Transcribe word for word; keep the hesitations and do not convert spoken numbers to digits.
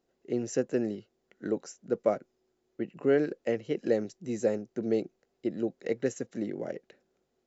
in certainly looks the part, with grille and headlamps designed to make it look aggressively wide.